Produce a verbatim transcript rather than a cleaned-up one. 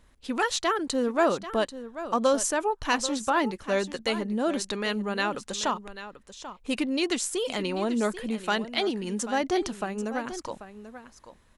He rushed out into the road, but although several passers-by declared that they had noticed a man run out of the shop, he could neither see anyone nor could he find any means of identifying the rascal.